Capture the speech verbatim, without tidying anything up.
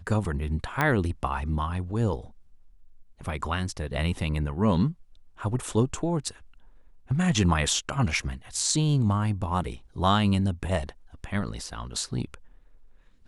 governed entirely by my will. If I glanced at anything in the room, I would float towards it. Imagine my astonishment at seeing my body lying in the bed, apparently sound asleep.